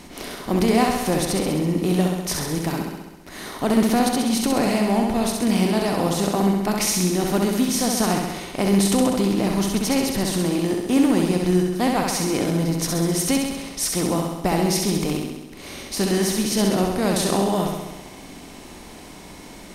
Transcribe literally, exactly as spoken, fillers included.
Om det er første, anden eller tredje gang. Og den første historie her i Morgenposten handler der også om vacciner, for det viser sig, at en stor del af hospitalspersonalet endnu ikke er blevet revaccineret med det tredje stik, skriver Berlingske i dag. Således viser en opgørelse over